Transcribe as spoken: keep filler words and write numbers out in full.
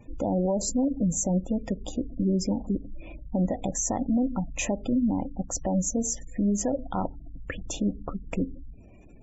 There was no incentive to keep using it, and the excitement of tracking my expenses fizzled out pretty quickly.